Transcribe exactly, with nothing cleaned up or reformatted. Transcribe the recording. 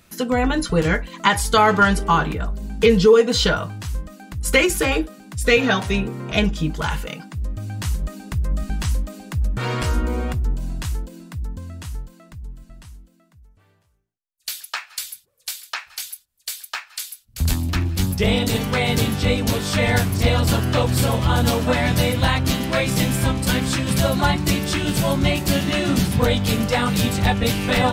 Instagram and Twitter at Starburns Audio. Enjoy the show. Stay safe, stay healthy, and keep laughing. Dan and Ran and Jay will share tales of folks so unaware they lack in grace and sometimes choose the life they choose will make the news, breaking down each epic fail.